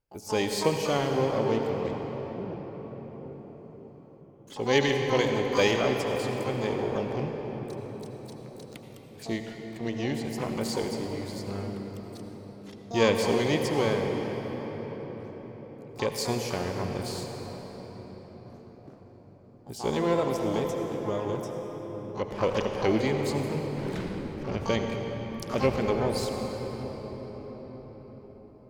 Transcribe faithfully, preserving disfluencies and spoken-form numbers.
Let's say sunshine will awaken me. So maybe if you put it in the daylight or something, it will open. So you, can we use it? It's not necessary to use this now. Yeah, so we need to uh, get sunshine on this. Is there anywhere that was lit, well lit? Like a, like a podium or something? I think. I don't think there was.